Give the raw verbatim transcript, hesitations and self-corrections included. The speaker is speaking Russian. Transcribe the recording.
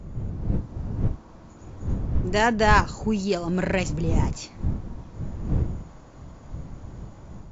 да да охуела мразь блядь